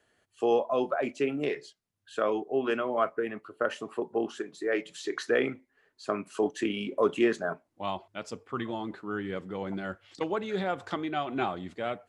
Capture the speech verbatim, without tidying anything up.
for over eighteen years. So all in all, I've been in professional football since the age of sixteen, some forty odd years now. Wow. That's a pretty long career you have going there. So what do you have coming out now? You've got